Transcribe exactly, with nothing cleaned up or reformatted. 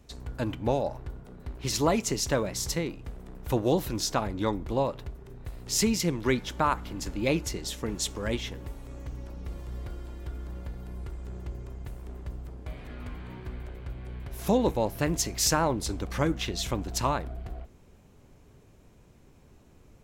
and more. His latest O S T, for Wolfenstein Youngblood, sees him reach back into the eighties for inspiration. Full of authentic sounds and approaches from the time,